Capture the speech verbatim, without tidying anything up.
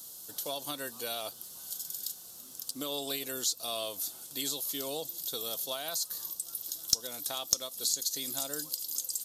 twelve hundred uh, milliliters of diesel fuel to the flask. We're going to top it up to sixteen hundred.